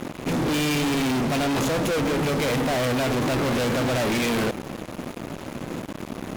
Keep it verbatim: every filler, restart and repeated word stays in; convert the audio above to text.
Y para nosotros yo creo que esta es la ruta correcta para ir